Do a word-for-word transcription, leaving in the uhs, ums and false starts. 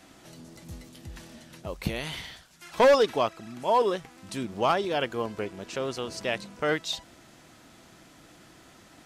Okay. Holy guacamole! Dude, why you gotta go and break my Chozo statue perch?